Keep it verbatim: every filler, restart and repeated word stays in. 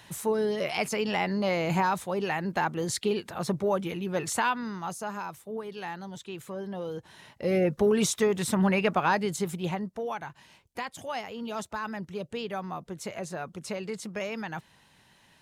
fået altså en eller anden øh, herrefru et eller andet, der er blevet skilt, og så bor de alligevel sammen, og så har fru et eller andet måske fået noget øh, boligstøtte, som hun ikke er berettiget til, fordi han bor der. Der tror jeg egentlig også bare, at man bliver bedt om at betale, altså betale det tilbage, man har.